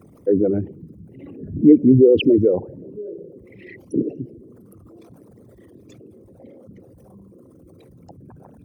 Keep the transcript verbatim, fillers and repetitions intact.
are gonna. You, you girls may go.